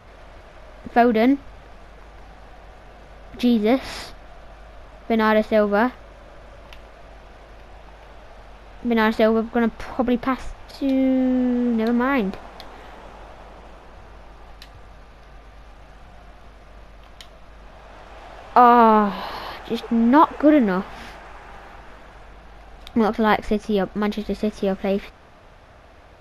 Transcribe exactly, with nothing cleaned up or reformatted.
Foden. Jesus. Bernardo Silva. Bernardo Silva, we're going to probably pass to... Never mind. Oh, just not good enough. Looks like City or Manchester City or play